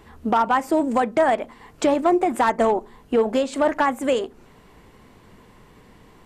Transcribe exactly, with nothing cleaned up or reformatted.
Babaso Waddar, Jaywant Jadhav, Yogeshwar Kajwe,